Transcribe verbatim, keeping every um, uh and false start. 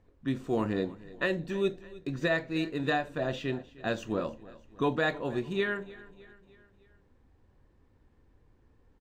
beforehand and do it exactly in that fashion as well. Go back over here